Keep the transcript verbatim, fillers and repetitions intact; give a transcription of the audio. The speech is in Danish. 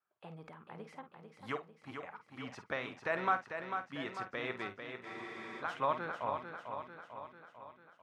Anne Dam Alexander. Jo, vi er, vi er tilbage i Danmark. Danmark. Vi er tilbage ved slotte og